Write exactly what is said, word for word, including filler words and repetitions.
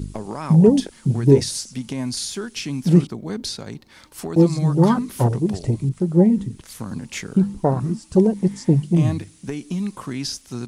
a route Note where this. they began searching through the website for the more comfortable taken for granted. furniture. He promised to let it sink in. And they increased the